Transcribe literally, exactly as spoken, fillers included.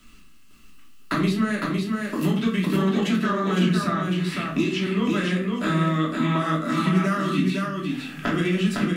A my sme, a my sme v období, v ktorom očakávame, že sa niečo nové uh, má chvíli narodiť. A verím, že